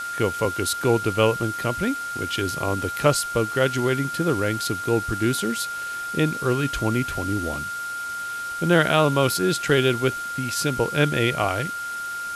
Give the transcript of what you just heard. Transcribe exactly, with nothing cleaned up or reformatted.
GoFocus Gold Development Company, which is on the cusp of graduating to the ranks of gold producers in early twenty twenty-one. Minera Alamos is traded with the symbol M A I